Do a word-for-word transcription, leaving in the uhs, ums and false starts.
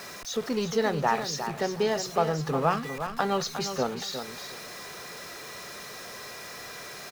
S'utilitzen en dards i també es poden trobar en els pistons.